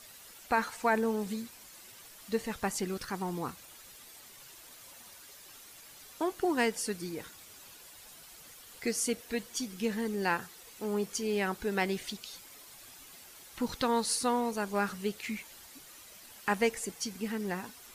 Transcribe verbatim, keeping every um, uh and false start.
parfois l'envie de faire passer l'autre avant moi. On pourrait se dire que ces petites graines-là ont été un peu maléfiques. Pourtant, sans avoir vécu avec ces petites graines-là,